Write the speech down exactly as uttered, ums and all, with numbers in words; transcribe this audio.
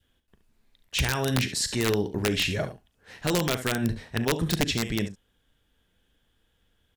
Challenge skill ratio. Hello, my friend, and welcome to the Champions